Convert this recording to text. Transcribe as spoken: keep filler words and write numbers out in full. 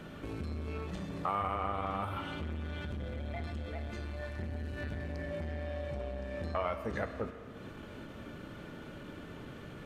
Uh, oh, I think I put